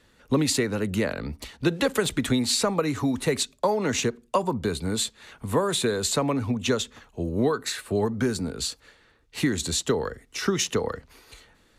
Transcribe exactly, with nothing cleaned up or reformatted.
Let me say that again. The difference between somebody who takes ownership of a business versus someone who just works for business. Here's the story. True story.